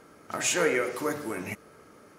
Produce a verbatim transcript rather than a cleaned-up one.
I'll show you a quick one.